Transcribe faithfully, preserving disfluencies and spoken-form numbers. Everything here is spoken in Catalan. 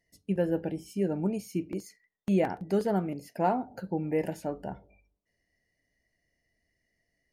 i desaparició de municipis, hi ha dos elements clau que convé ressaltar.